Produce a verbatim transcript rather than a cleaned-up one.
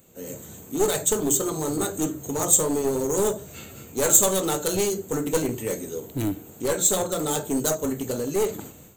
ಇವರು ಆಕ್ಚುಲ್ ಮುಸಲ್ಮಾನ್ನ ಇವ್ರು ಕುಮಾರಸ್ವಾಮಿ ಅವರು ಎರಡ್ ಸಾವಿರದ ನಾಲ್ಕಲ್ಲಿ ಪೊಲಿಟಿಕಲ್ ಎಂಟ್ರಿ ಆಗಿದ್ದವರು. ಎರಡ್ ಸಾವಿರದ ನಾಲ್ಕಿಂದ ಪೊಲಿಟಿಕಲ್ ಅಲ್ಲಿ